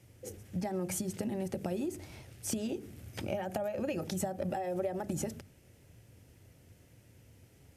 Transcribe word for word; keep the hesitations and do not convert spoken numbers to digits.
ya no existen en este país. Sí, a través, digo, quizá habría matices.